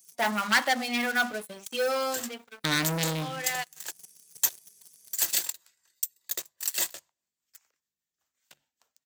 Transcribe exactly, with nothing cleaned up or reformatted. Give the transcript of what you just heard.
sea, mamá también era una profesión de profesora.